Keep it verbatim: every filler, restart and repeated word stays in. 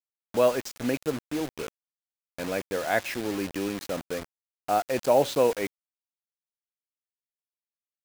Well, it's to make them feel good and like they're actually doing something. Uh, it's also a